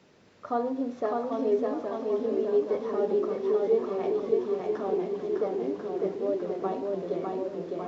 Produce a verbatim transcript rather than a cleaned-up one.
Calling himself Harry, he related how the confusion had hit his economy before the fight began.